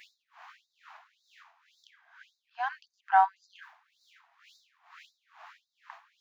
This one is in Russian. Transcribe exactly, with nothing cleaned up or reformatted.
яндекс браузер